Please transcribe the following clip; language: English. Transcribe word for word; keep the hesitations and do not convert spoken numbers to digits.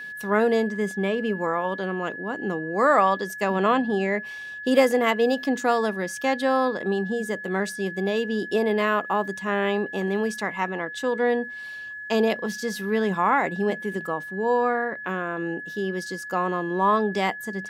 thrown into this Navy world, and I'm like, what in the world is going on here? He doesn't have any control over his schedule. I mean, he's at the mercy of the Navy, in and out all the time, and then we start having our children, and it was just really hard. He went through the Gulf War. Um, he was just gone on long debts at a